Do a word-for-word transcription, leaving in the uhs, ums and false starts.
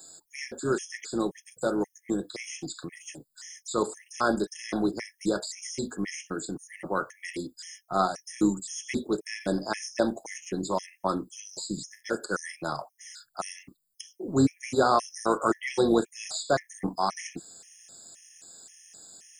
jurisdiction over the Federal Communications Commission. So from time to time, we have the F C C commissioners in front of our committee uh, to speak with them and ask them questions on, on policies they're carrying out. Um, we uh, are, are dealing with spectrum auction